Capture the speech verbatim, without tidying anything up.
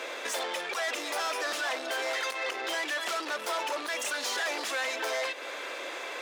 Ready out the light, yeah. Blinded from the fog, what makes sunshine bright, yeah.